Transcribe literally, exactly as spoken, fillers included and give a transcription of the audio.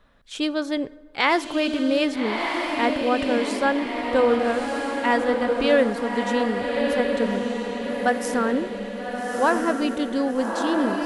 She was in as great amazement at what her son told her as at the appearance of the genie, and said to him, "But son, what have we to do with genies?